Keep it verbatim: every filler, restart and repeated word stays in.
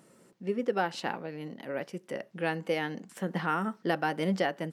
විවිධ භාෂාවලින් රචිත ග්‍රන්ථයන් සඳහා ලබා දෙන ජාත්‍යන්තර